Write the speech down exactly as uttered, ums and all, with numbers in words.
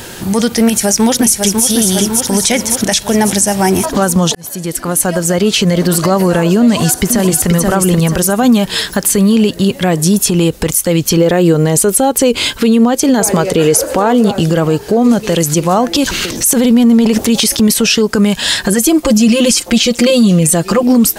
будут иметь возможность прийти и получать дошкольное образование. Возможности детского сада в Заречье наряду с главой района и специалистами управления образования оценили и родители. Представители районной ассоциации внимательно осмотрели спальни, игровые комнаты, раздевалки с современными электрическими сушилками, а затем поделились впечатлениями за круглым столом